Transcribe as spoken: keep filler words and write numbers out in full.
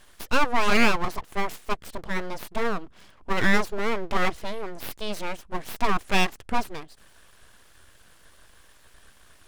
Over there was at first fixed upon this dome, where Ozma and Dorothy and the Skeezers were still fast prisoners.